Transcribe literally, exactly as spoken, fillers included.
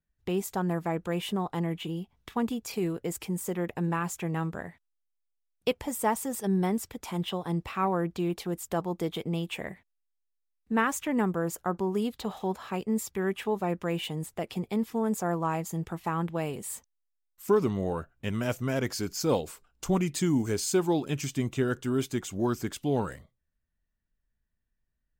based on their vibrational energy, twenty-two is considered a master number. It possesses immense potential and power due to its double-digit nature. Master numbers are believed to hold heightened spiritual vibrations that can influence our lives in profound ways. Furthermore, in mathematics itself, twenty-two has several interesting characteristics worth exploring.